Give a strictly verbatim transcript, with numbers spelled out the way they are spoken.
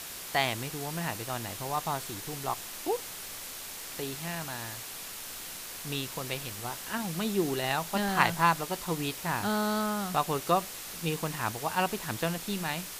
แต่ไม่รู้ว่ามันหายไปตอนไหนเพราะว่าพอสี่ทุ่มล็อกปุ๊บตีห้ามามีคนไปเห็นว่าอ้าวไม่อยู่แล้วก็ถ่ายภาพแล้วก็ทวีตค่ะบางคนก็มีคนถามบอกว่าเราไปถามเจ้าหน้าที่ไหม